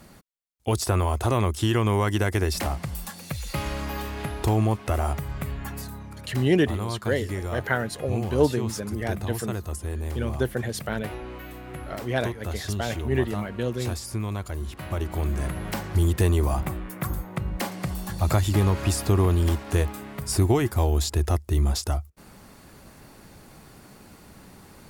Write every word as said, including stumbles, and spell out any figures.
落ちたのはただの黄色の上着だけでした。と思ったら、community was great. My parents owned buildings and we had different, you know, different Hispanic. Uh, we had a, like a Hispanic community in my building. 茶室の中に引っ張り込んで、右手には赤ひげのピストルを握ってすごい顔をして立っていました。